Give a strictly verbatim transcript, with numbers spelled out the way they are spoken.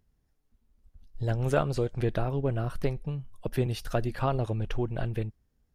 Langsam sollten wir darüber nachdenken, ob wir nicht radikalere Methoden anwenden.